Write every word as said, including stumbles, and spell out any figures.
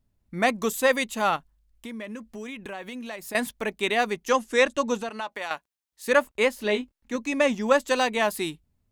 ਮੈਂ ਗੁੱਸੇ ਵਿੱਚ ਹਾਂ ਕਿ ਮੈਨੂੰ ਪੂਰੀ ਡਰਾਈਵਿੰਗ ਲਾਇਸੈਂਸ ਪ੍ਰਕਿਰਿਆ ਵਿੱਚੋਂ ਫਿਰ ਤੋਂ ਗੁਜ਼ਰਨਾ ਪਿਆ ਸਿਰਫ਼ ਇਸ ਲਈ ਕਿਉਂਕਿ ਮੈਂ ਯੂ ਐੱਸ ਚਲਾ ਗਿਆ ਸੀ।